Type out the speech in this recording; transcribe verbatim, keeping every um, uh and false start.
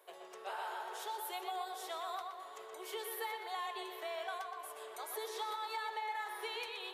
Chant c'est mon chant, où je sème la différence. Dans ce chant, il y a mes racines.